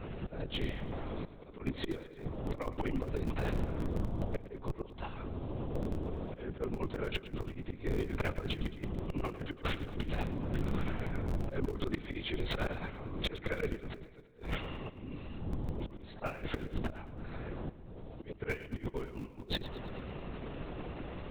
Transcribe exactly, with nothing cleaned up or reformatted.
Eh sì, la polizia è troppo invadente e corrotta. E per molte ragioni politiche il K G B non è più possibile. È molto difficile, sai, cercare di conquistare fedeltà, mentre il vivo è un